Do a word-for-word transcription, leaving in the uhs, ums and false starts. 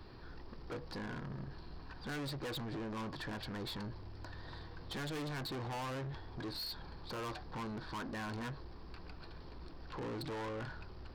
But um, so I'm just guessing we're going to go with the transformation. Transformation not too hard. Just start off pulling the front down here. Pull his door